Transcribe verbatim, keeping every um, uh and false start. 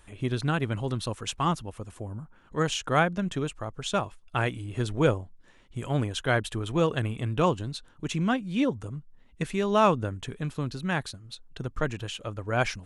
He does not even hold himself responsible for the former, or ascribe them to his proper self, that is his will. He only ascribes to his will any indulgence which he might yield them if he allowed them to influence his maxims to the prejudice of the rational.